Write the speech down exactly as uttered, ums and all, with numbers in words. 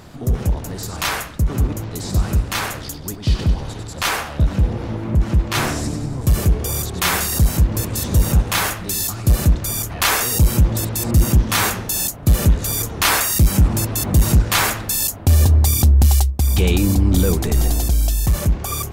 More on this island, this island has rich deposits of iron ore. The scene of war has been discovered very slowly. This island has ore deposits. Game loaded.